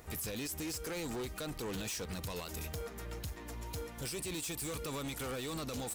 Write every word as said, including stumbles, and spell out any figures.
специалисты из Краевой контрольно-счетной палаты. Жители четвертого микрорайона домов